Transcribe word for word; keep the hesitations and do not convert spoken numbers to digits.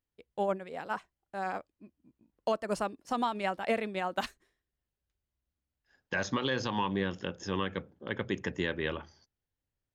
on vielä. Oletteko samaa mieltä, eri mieltä? Täsmälleen samaa mieltä, että se on aika, aika pitkä tie vielä.